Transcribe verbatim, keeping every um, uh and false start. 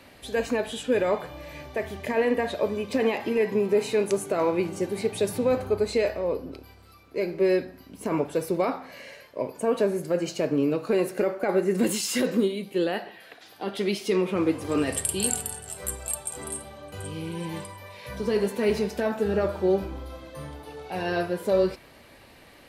Przyda się na przyszły rok taki kalendarz odliczania, ile dni do świąt zostało. Widzicie, tu się przesuwa, tylko to się o, jakby samo przesuwa. O, cały czas jest dwadzieścia dni, no koniec, kropka, będzie dwadzieścia dni i tyle. Oczywiście muszą być dzwoneczki. Yeah. Tutaj dostaliśmy w tamtym roku e, wesołych